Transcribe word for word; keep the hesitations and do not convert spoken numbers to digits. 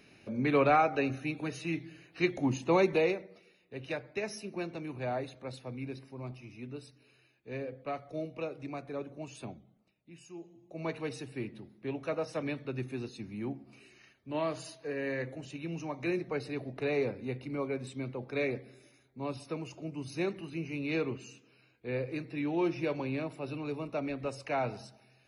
melhorada, enfim, com esse recurso. Então a ideia é que até cinquenta mil reais para as famílias que foram atingidas é, para a compra de material de construção. Isso como é que vai ser feito? Pelo cadastramento da Defesa Civil. Nós é, conseguimos uma grande parceria com o CREA, e aqui meu agradecimento ao CREA. Nós estamos com duzentos engenheiros é, entre hoje e amanhã fazendo um levantamento das casas